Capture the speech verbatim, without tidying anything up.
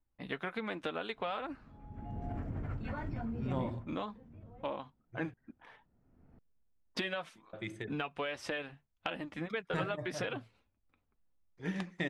Yo creo que inventó la licuadora. No, ¿No? Oh. en- Sí, no, f- lapicero. no puede ser. Argentina inventó la lapicera.